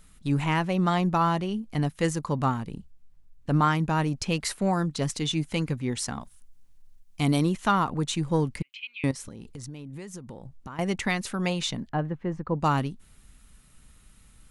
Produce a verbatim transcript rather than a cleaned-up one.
You have a mind-body and a physical body. The mind-body takes form just as you think of yourself. And any thought which you hold continuously is made visible by the transformation of the physical body.